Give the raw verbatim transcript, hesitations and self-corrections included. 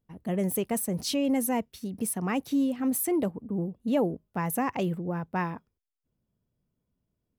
Garin zai kasance na zafi bisa maki hamsin da hudu. Yau ba za a yi ruwa ba.